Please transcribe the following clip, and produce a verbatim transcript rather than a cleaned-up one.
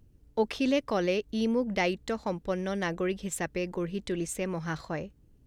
অখিলে কলে ই মোক দায়িত্বসম্পন্ন নাগৰিক হিচাপে গঢ়ি তুলিছে মহাশয়